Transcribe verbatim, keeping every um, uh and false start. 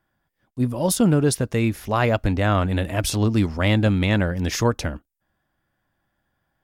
We've also noticed that they fly up and down in an absolutely random manner in the short term.